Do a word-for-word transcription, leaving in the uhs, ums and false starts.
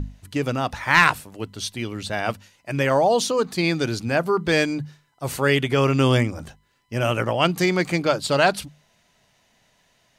given up half of what the Steelers have, and they are also a team that has never been afraid to go to New England. You know, they're the one team that can go. So that's